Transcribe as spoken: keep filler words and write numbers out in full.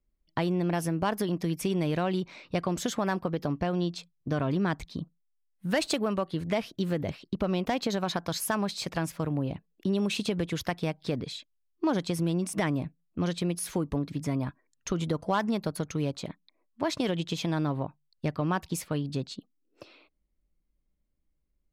a innym razem bardzo intuicyjnej roli, jaką przyszło nam kobietom pełnić, do roli matki. Weźcie głęboki wdech i wydech i pamiętajcie, że wasza tożsamość się transformuje i nie musicie być już takie jak kiedyś. Możecie zmienić zdanie, możecie mieć swój punkt widzenia, czuć dokładnie to, co czujecie. Właśnie rodzicie się na nowo, jako matki swoich dzieci.